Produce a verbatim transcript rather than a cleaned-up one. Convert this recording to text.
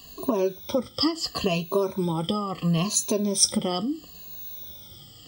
Wel, pwrpas creu gormod o ornest yn y sgrym.